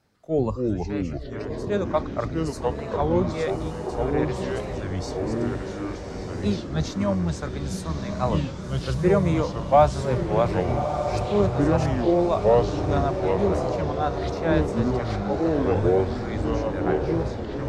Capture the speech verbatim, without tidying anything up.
Колах исследую как организационная экология и теория ресурсной зависимости. И начнем мы с организационной экологии. Разберем ее базовое положение. Что это за школа, откуда она появилась и чем она отличается от тех школ, которые мы уже изучили раньше.